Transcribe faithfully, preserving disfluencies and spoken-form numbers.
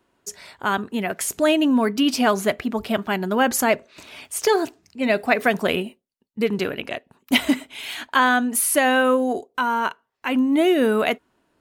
um, you know, explaining more details that people can't find on the website, still, you know, quite frankly, didn't do any good. um, so uh, I knew at